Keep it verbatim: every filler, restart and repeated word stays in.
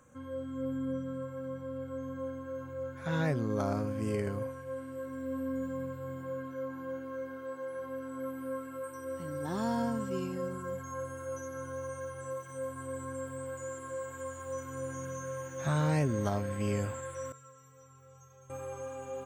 I love you. I love you. I love you.